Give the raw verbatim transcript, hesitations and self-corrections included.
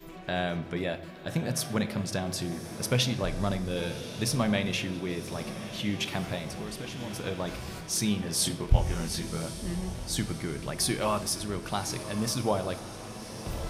Um, but yeah, I think that's when it comes down to, especially like running the, this is my main issue with like huge campaigns, or especially ones that are like seen as super popular and super, mm-hmm. super good. Like, oh, this is a real classic. And this is why like